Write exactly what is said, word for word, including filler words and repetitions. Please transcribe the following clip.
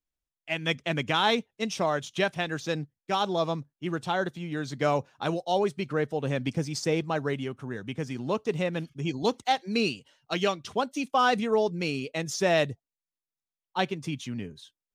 And the, and the guy in charge, Jeff Henderson, God love him. He retired a few years ago. I will always be grateful to him because he saved my radio career, because he looked at him and he looked at me, a young twenty-five year old me, and said, I can teach you news.